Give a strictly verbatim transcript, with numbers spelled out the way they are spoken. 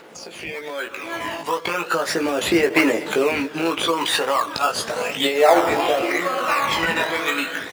Să fie mai... Votăm ca să mai fie bine, că mulți om sărac, asta e. Ei au de și noi ne avem nimic.